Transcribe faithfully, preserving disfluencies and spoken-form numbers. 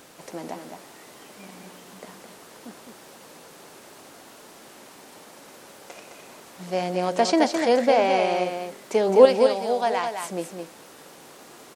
أتمنى. ואני רוצה שנתחיל בתרגול הרהור על העצמי.